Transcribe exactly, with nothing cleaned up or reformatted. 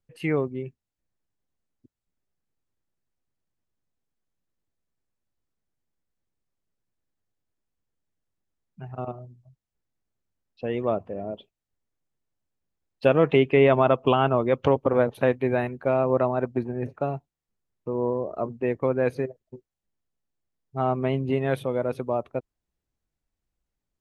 अच्छी होगी। हाँ सही बात है यार। चलो ठीक है, ये हमारा प्लान हो गया प्रॉपर वेबसाइट डिजाइन का और हमारे बिजनेस का। तो अब देखो जैसे, हाँ मैं इंजीनियर्स वगैरह से बात कर